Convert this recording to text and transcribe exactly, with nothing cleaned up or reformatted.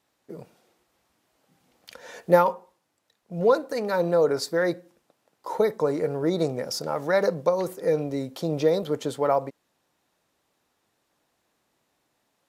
Now, one thing I noticed very quickly in reading this, and I've read it both in the King James, which is what I'll be